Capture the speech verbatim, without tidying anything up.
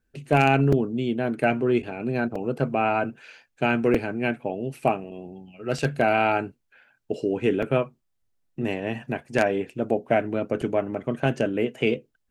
การนู่นนี่นั่นการบริหารงานของรัฐบาลการบริหารงานของฝั่งราชการโอ้โหเห็นแล้วก็แหมหนักใจระบบการเมืองปัจจุบันมันค่อนข้างจะเละเทะ